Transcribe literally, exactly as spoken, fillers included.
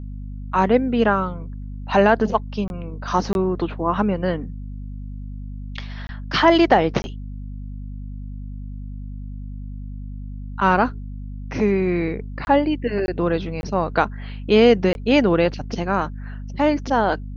알앤비랑 발라드 섞인 가수도 좋아하면은 칼리드 알지? 알아? 그 칼리드 노래 중에서 그러니까 얘, 얘 노래 자체가 살짝